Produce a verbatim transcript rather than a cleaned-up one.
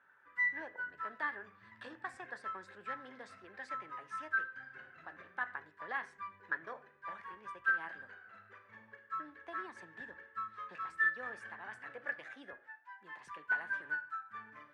Luego me contaron que el Paseto se construyó en mil doscientos setenta y siete, cuando el Papa Nicolás mandó órdenes de crearlo. Tenía sentido. El castillo estaba bastante protegido, mientras que el palacio no.